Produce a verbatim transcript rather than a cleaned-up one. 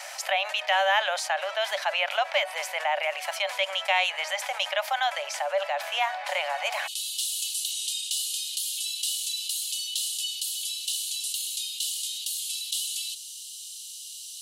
Nuestra invitada, los saludos de Javier López desde la realización técnica y desde este micrófono de Isabel García Regadera.